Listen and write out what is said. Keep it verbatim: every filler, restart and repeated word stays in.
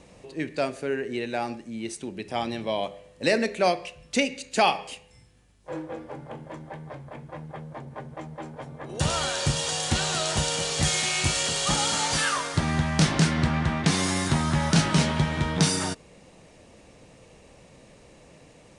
Utanför Irland i Storbritannien var eleven o'clock, tick-tock.